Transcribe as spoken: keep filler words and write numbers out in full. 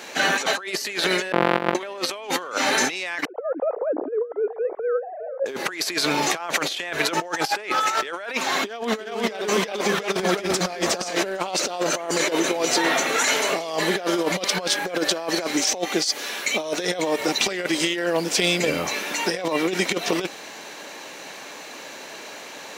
The preseason wheel is over. N E A C, the preseason conference champions at Morgan State. You ready? Yeah, we ready. We got to we got to do better than winning tonight. It's a very hostile environment that we're going to. Um, we got to do a much much better job. We got to be focused. Uh, they have a the player of the year on the team, and yeah. they have a really good prolific.